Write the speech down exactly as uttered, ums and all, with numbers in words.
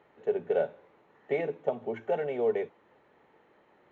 வச்சிருக்கிற தீர்த்தம் புஷ்கரணியோட